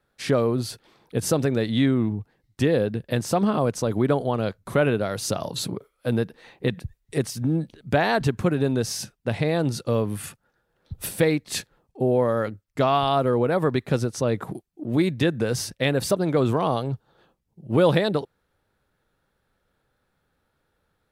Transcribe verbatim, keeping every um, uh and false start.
shows. It's something that you did, and somehow it's like we don't want to credit ourselves, and that it it's n- bad to put it in this the hands of fate or God or whatever, because it's like we did this, and if something goes wrong, we'll handle it.